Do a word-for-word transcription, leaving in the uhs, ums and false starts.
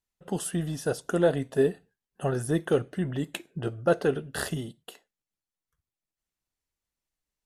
Il a poursuivi sa scolarité dans les écoles publiques de Battle Creek.